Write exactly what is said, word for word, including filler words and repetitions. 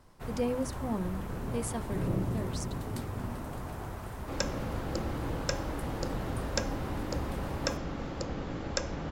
The day was warm. They suffered from thirst.